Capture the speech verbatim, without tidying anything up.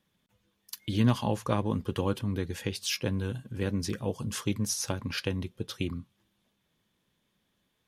Je nach Aufgabe und Bedeutung der Gefechtsstände werden sie auch in Friedenszeiten ständig betrieben.